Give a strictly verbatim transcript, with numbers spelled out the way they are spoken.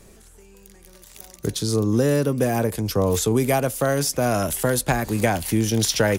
which is a little bit out of control. So we got a first uh, first pack. We got Fusion Strike